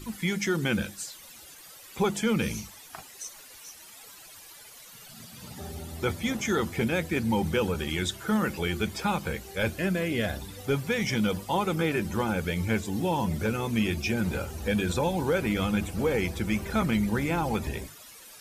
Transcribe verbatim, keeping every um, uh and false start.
Future minutes. Platooning. The future of connected mobility is currently the topic at M A N. The vision of automated driving has long been on the agenda and is already on its way to becoming reality.